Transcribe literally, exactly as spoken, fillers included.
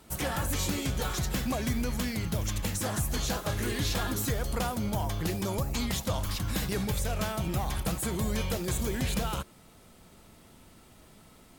Сказочный дождь, малиновый дождь, застучал по крышам, все промокли, ну и что ж, ему все равно, танцует он неслышно.